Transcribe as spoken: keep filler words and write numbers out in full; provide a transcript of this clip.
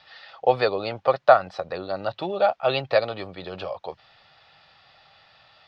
ovvero l'importanza della natura all'interno di un videogioco.